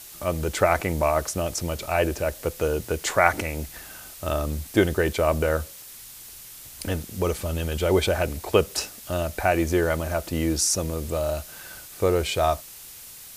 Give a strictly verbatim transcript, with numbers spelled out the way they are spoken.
of the tracking box, not so much iDetect, but the, the tracking, um, doing a great job there. And what a fun image. I wish I hadn't clipped uh, Patty's ear. I might have to use some of uh, Photoshop.